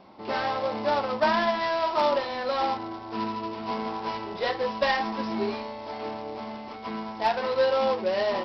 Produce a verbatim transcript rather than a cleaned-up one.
Cowboys gonna ride all day long, just as fast as we having a little rest.